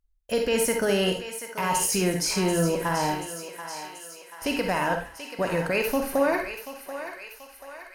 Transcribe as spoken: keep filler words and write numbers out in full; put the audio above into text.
it basically asks you to uh, think about what you're grateful for,